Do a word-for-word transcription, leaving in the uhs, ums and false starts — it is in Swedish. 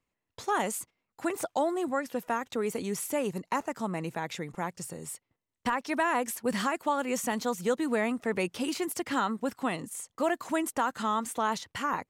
Plus, Quince only works with factories that use safe and ethical manufacturing practices. Pack your bags with high-quality essentials you'll be wearing for vacations to come with Quince. Go to quince dot com slash pack